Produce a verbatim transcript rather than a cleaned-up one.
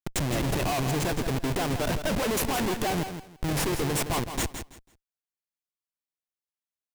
and you think, oh, this is never going to be done, but when it's finally done, you see the response.